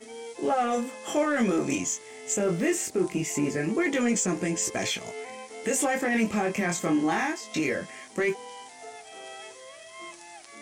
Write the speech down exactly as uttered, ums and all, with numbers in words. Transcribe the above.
love horror movies. So this spooky season, we're doing something special. This Life Writing podcast from last year breaks